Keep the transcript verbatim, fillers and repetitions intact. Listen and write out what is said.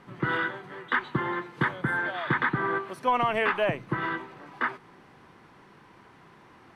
What's going on here today?